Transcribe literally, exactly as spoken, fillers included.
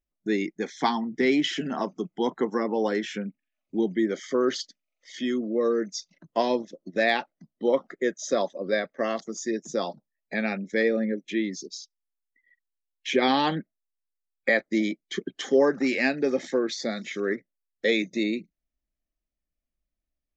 the, the foundation of the book of Revelation will be the first few words of that book itself, of that prophecy itself, an unveiling of Jesus. John, at the t- toward the end of the first century A D,